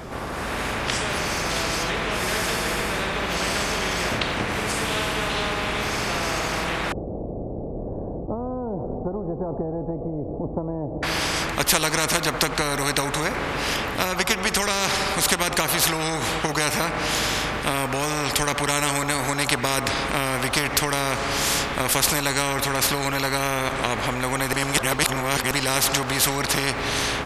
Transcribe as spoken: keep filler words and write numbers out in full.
जैसे आप कह रहे थे कि उस समय अच्छा लग रहा था जब तक रोहित आउट हुए। विकेट भी थोड़ा उसके बाद काफ़ी स्लो हो गया था। बॉल थोड़ा पुराना होने होने के बाद विकेट थोड़ा फंसने लगा और थोड़ा स्लो होने लगा। अब हम लोगों ने लास्ट जो बीस ओवर थे